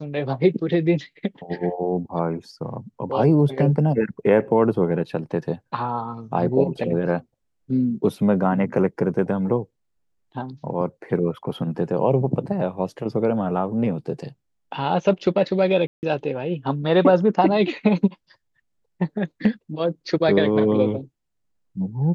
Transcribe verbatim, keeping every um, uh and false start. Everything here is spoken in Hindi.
सुन रहे भाई पूरे दिन। ओ भाई साहब, और भाई बहुत उस टाइम पे ना एयरपॉड्स वगैरह चलते थे, हाँ वो आईपॉड्स टाइम। वगैरह। हम्म। उसमें गाने कलेक्ट करते थे हम लोग, हाँ और फिर उसको सुनते थे। और वो पता है हॉस्टल्स वगैरह में अलाउड नहीं होते थे। हाँ, सब छुपा छुपा के रखे जाते भाई, हम मेरे पास भी था ना एक। बहुत छुपा के रखना पड़ता तो था। वो